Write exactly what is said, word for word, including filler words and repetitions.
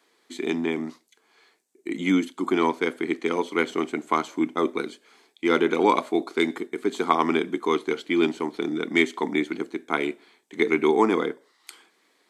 and um, used cooking oil for hotels, restaurants and fast food outlets. He added, a lot of folk think if it's a harm in it because they're stealing something that most companies would have to pay to get rid of anyway.